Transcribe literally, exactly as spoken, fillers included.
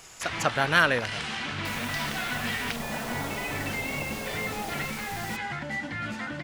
สัปดาห์หน้าเลยเหรอครับ